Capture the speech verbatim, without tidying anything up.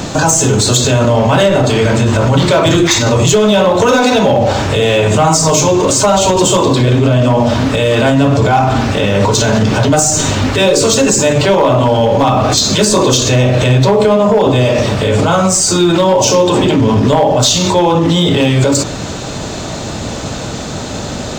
カッセル、そしてあのマレーナという映画に出てたモニカ・ベルッチなど、非常にあのこれだけでも、えー、フランスのショートスターショートショートと言えるぐらいの、えー、ラインナップが、えー、こちらにあります。でそしてですね、今日はあの、まあ、ゲストとして、えー、東京の方で、えー、フランスのショートフィルムの進行に、えー、